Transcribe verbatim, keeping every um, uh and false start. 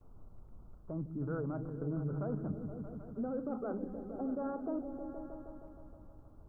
Thank you very much for the invitation. No problem. And uh, thank